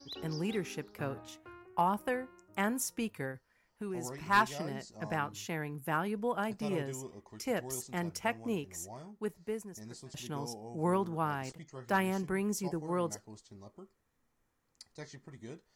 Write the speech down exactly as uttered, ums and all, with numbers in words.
and leadership coach, author, and speaker who is right, passionate guys, um, about sharing valuable ideas, tips, and techniques with business professionals worldwide. Diane brings you the world's... It's actually pretty good.